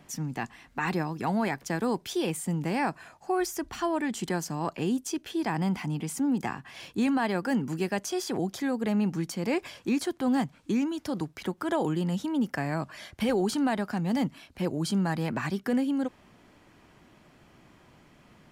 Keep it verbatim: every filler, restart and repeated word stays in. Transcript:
맞습니다. 마력, 영어 약자로 피에스인데요. horse power를 줄여서 에이치피라는 단위를 씁니다. 일마력은 무게가 칠십오 킬로그램인 물체를 일 초 동안 일 미터 높이로 끌어올리는 힘이니까요. 백오십 마력 하면은 백오십 마리의 말이 끄는 힘으로